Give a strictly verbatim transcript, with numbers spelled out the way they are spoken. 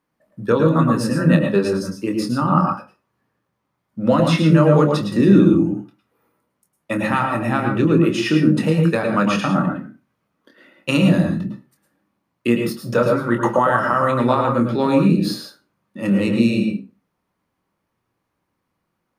building on this internet business, it's not. Once you know what to do and how, and how to do it, it shouldn't take that much time. And it doesn't require hiring a lot of employees. And maybe